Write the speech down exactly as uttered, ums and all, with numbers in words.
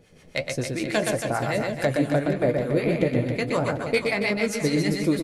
Access भी कर सकता है कहीं पर भी बैठे हुए इंटरनेट के द्वारा। It enables business to